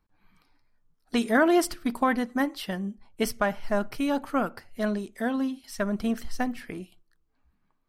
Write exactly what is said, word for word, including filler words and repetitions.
The earliest recorded mention is by Helkiah Crooke in the early seventeenth century.